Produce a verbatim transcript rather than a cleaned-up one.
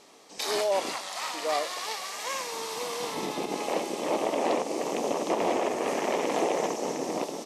О, да.